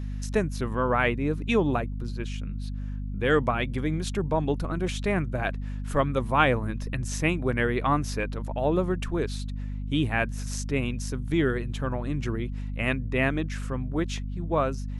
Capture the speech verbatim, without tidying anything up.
extensive variety of eel-like positions, thereby giving Mister Bumble to understand that, from the violent and sanguinary onset of Oliver Twist, he had sustained severe internal injury and damage from which he was,